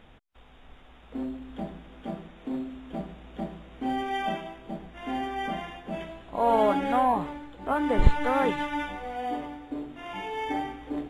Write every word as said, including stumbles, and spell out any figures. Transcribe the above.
Oh no, ¿dónde estoy?